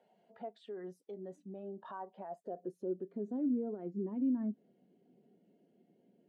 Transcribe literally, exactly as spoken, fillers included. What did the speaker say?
pictures in this main podcast episode because I realized ninety-nine